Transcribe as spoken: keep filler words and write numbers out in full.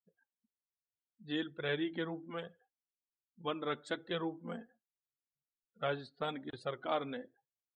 jail प्रहरी के रूप में, वन रक्षक के रूप में राजस्थान की सरकार ने